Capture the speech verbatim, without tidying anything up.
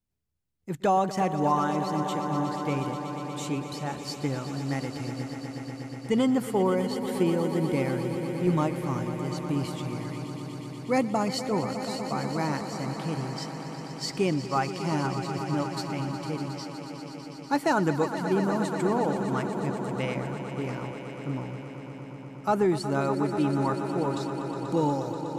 If dogs had wives and chipmunks dated, sheep sat still and meditated, then in the forest, field, and dairy you might find this bestiary, read by storks, by rats and kitties, skimmed by cows with milk-stained titties. I found the book to be most droll, might Pip the bear, the owl, the mole. Others, though, would be more coarse, bull,